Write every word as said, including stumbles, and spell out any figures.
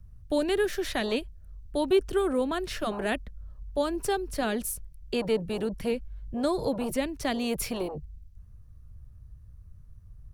পনেরোশো সালে পবিত্র রোমান সম্রাট পঞ্চাম চার্লস এদের বিরুদ্ধে নৌঅভিযান চালিয়েছিলেন।